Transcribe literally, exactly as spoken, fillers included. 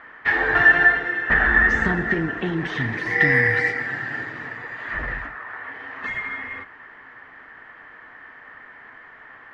Something ancient stirs.